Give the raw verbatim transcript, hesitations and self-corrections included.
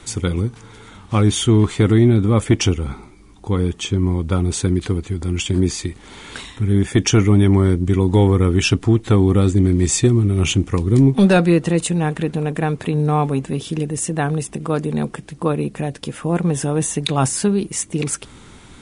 zrele, ali su heroine dva fičera koje ćemo danas emitovati u današnjoj emisiji. Prvi fičer, o njemu je bilo govora više puta u raznim emisijama na našem programu. Dobio je treću nagradu na Grand Prix Novoj dve hiljade sedamnaeste. godine u kategoriji kratke forme, zove se Glasovi stilski.